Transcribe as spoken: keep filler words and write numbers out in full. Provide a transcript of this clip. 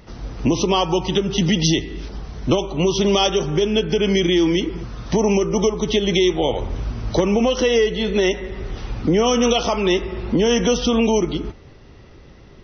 musuma bokk itam ci budget donc musuñ maa jox benn dërëmi réew mi pour ma dugal ko ci liggéey booba kon bu ma xëyee gis ne ñooñu nga xam ne ñooy gëstul nguur gi